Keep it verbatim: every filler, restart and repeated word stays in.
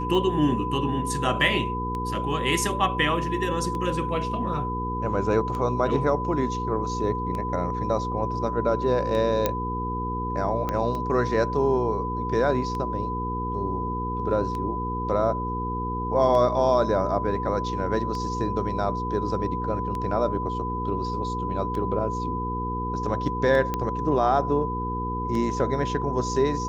todo mundo, todo mundo se dá bem, sacou? Esse é o papel de liderança que o Brasil pode tomar. É, mas aí eu tô falando mais eu... de realpolitik pra você aqui, né, cara? No fim das contas, na verdade, é, é, é, um, é um projeto imperialista também do, do Brasil pra... Olha, a América Latina, ao invés de vocês serem dominados pelos americanos, que não tem nada a ver com a sua cultura, vocês vão ser dominados pelo Brasil. Nós estamos aqui perto, estamos aqui do lado, e se alguém mexer com vocês,